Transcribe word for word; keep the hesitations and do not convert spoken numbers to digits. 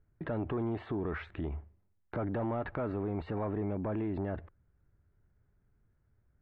Антоний Сурожский. Когда мы отказываемся во время болезни от